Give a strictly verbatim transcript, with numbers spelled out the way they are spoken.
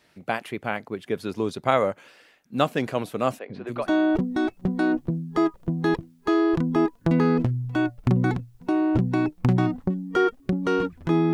battery pack, which gives us loads of power. Nothing comes for nothing. So they've got...